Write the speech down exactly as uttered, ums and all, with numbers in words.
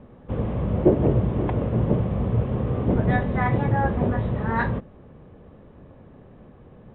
ご乗車ありがとうございました。